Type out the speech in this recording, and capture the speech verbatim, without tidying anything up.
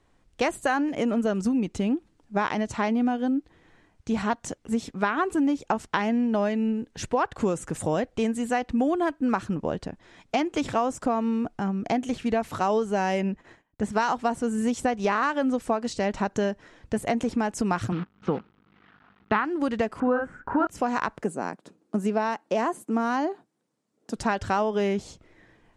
Gestern in unserem Zoom-Meeting war eine Teilnehmerin, die hat sich wahnsinnig auf einen neuen Sportkurs gefreut, den sie seit Monaten machen wollte. Endlich rauskommen, ähm, endlich wieder Frau sein. Das war auch was, was sie sich seit Jahren so vorgestellt hatte, das endlich mal zu machen. So. Dann wurde der Kurs kurz vorher abgesagt. Und sie war erstmal total traurig,